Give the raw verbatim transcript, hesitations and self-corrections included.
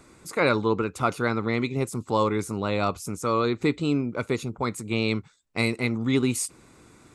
It's got a little bit of touch around the rim. He can hit some floaters and layups. And so fifteen efficient points a game and, and really